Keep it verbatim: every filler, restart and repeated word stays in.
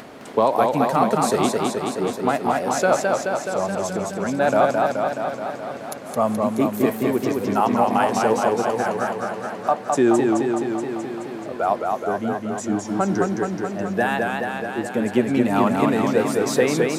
Well, well I can I compensate with my I S O. So I'm just going to bring that up from the eight fifty, which is the nominal I S O of the camera, up to about thirty-two hundred. And that is going to give me now an image that's the same